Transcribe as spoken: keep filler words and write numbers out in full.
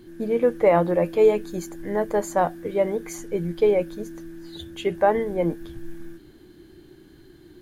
Il est le père de la kayakiste Nataša Janić et du kayakiste Stjepan Janić.